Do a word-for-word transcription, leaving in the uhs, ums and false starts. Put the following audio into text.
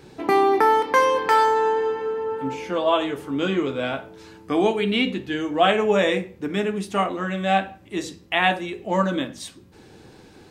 I'm sure a lot of you are familiar with that. But what we need to do right away, the minute we start learning that, is add the ornaments.